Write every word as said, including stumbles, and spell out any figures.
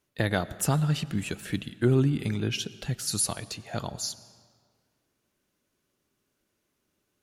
Er gab zahlreiche Bücher für die Early English Text Society heraus.